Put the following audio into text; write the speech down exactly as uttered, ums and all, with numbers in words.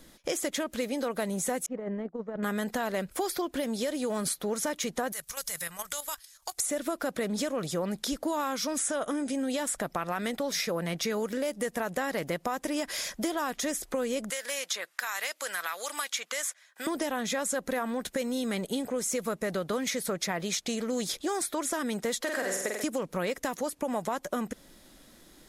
este cel privind organizațiile neguvernamentale. Fostul premier Ion Sturza, citat de ProTV Moldova, observă că premierul Ion Chicu a ajuns să învinuiască Parlamentul și O N G-urile de trădare de patrie de la acest proiect de lege, care, până la urmă, citez, nu deranjează prea mult pe nimeni, inclusiv pe Dodon și socialiștii lui. Ion Sturza amintește că respectivul proiect a fost promovat în